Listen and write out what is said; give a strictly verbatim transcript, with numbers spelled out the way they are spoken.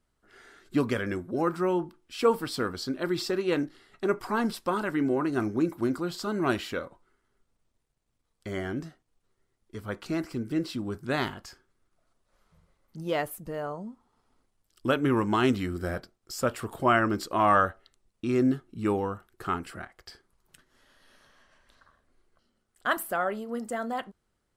You'll get a new wardrobe, chauffeur service in every city, and, and a prime spot every morning on Wink Winkler's Sunrise Show. And if I can't convince you with that... Yes, Bill? Let me remind you that such requirements are in your contract. I'm sorry you went down that